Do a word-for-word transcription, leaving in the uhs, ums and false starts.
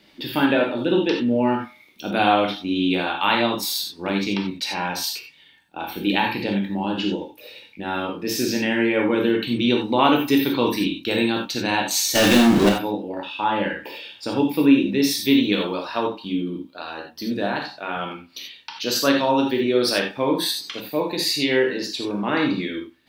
To find out a little bit more about the uh, I E L T S writing task uh, for the academic module. Now, this is an area where there can be a lot of difficulty getting up to that seven level or higher. So hopefully this video will help you uh, do that. Um, just like all the videos I post, the focus here is to remind you